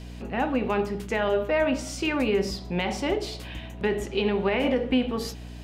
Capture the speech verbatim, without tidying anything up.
Uh, we want to tell a very serious message, but in a way that people